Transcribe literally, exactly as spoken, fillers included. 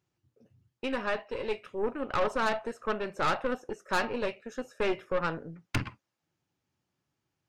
Innerhalb der Elektroden und außerhalb des Kondensators ist kein elektrisches Feld vorhanden.